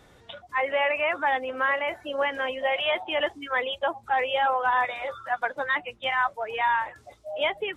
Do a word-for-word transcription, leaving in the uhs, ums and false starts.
Albergue para animales y bueno, ayudaría así a los animalitos, buscaría hogares, a personas que quieran apoyar y así